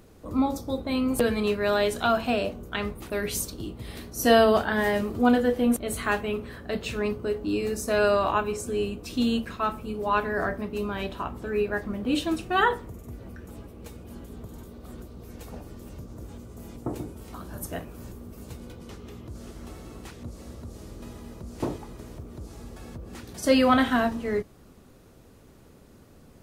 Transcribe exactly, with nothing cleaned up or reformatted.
multiple things, and then you realize, oh hey, I'm thirsty. So um, one of the things is having a drink with you. So obviously tea, coffee, water are going to be my top three recommendations for that. Oh, that's good. So you want to have your